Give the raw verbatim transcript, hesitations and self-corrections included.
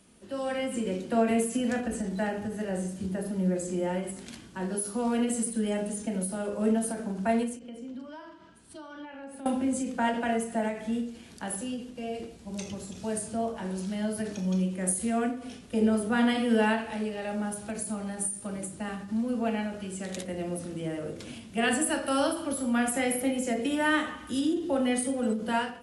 Directores, directores y representantes de las distintas universidades, a los jóvenes estudiantes que nos, hoy nos acompañan y que sin duda son la razón principal para estar aquí, así que como por supuesto a los medios de comunicación que nos van a ayudar a llegar a más personas con esta muy buena noticia que tenemos el día de hoy. Gracias a todos por sumarse a esta iniciativa y poner su voluntad